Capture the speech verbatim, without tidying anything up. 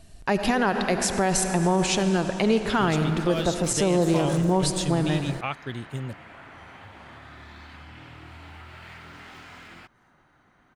I cannot express emotion of any kind with the facility of most women. Mediocrity in the